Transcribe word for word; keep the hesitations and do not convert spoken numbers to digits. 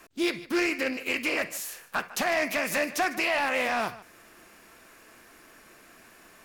You bleeding idiots! A tank has entered the area!